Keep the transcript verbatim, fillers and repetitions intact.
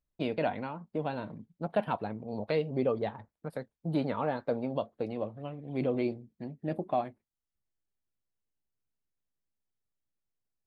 nhiều cái đoạn đó chứ không phải là nó kết hợp lại một, một cái video dài, nó sẽ chia nhỏ ra từng nhân vật từng nhân vật có video riêng. Ừ, nếu Phúc coi